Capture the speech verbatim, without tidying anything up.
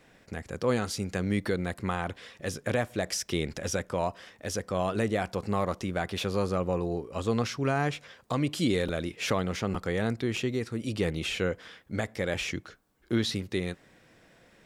Tehát olyan szinten működnek már ez reflexként ezek a, ezek a legyártott narratívák és az azzal való azonosulás, ami kiérleli sajnos annak a jelentőségét, hogy igenis megkeressük őszintén